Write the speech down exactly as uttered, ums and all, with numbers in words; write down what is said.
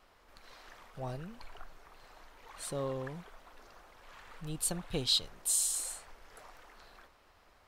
one. So need some patience.